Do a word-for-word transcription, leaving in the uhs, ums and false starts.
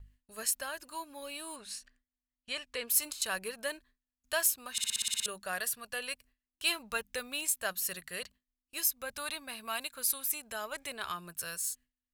وۄستاد گوٚو مویوٗس ییٚلہ تٔمۍ سٕنٛدۍ شٲگردن تس مشہوٗر متعلق کینٛہہ بدتمیز تبصرٕ کٔرۍ یس بطور مہمان خصوصی دعوت دنہٕ آمٕژ ٲس۔